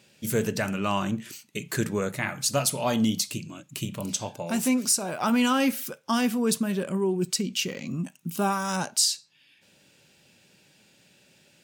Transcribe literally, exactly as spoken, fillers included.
further down the line it could work out. So that's what I need to keep my, keep on top of. I think so. I mean, I've I've always made it a rule with teaching that